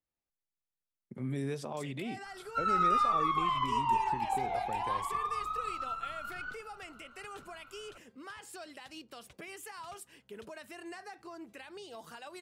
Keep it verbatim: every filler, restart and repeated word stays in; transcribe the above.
I mean, that's all you need. I mean, that's all you need to be either pretty cool or fantastic. Efectivamente, tenemos por aquí más soldaditos pesados que no pueden hacer nada contra mí. Ojalá hubiera